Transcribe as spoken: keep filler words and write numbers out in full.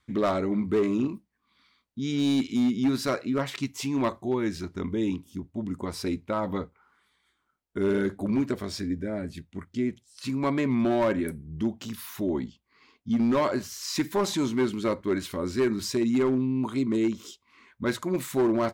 driblaram bem, e, e, e os, eu acho que tinha uma coisa também que o público aceitava uh, com muita facilidade, porque tinha uma memória do que foi. E nós, se fossem os mesmos atores fazendo, seria um remake, mas como foram